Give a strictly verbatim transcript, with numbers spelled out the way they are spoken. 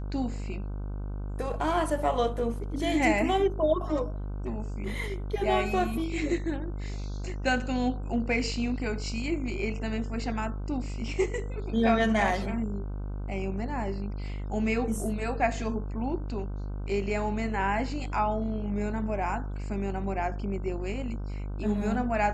Tufi. Tu... Ah, você falou Tufi. Gente, é. que nome fofo. Tufi. Que e nome aí... fofinho. Tanto que um, um peixinho que eu tive, ele também foi chamado Tufi. Em homenagem. É, em homenagem. O meu, o meu cachorro Pluto, ele é homenagem ao meu namorado, que foi meu namorado que me deu ele. E uhum. o meu namorado